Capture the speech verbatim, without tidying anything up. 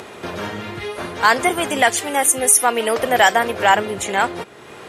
అంతర్వేది లక్ష్మీనరసింహస్వామి నూతన రథాన్ని ప్రారంభించిన